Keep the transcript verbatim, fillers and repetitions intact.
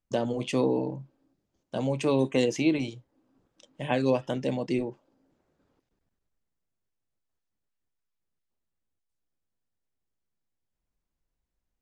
da mucho, da mucho que decir y es algo bastante emotivo.